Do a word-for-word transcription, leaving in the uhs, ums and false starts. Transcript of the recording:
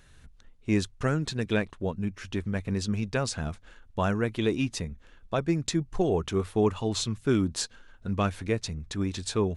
He is prone to neglect what nutritive mechanism he does have by irregular eating, by being too poor to afford wholesome foods, and by forgetting to eat at all.